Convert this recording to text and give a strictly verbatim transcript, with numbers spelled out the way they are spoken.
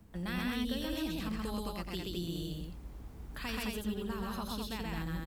หน้านี้ก็ยังเห็นทำตัวปกติดีใครจะรู้ล่ะว่าเขาคิดแบบนั้น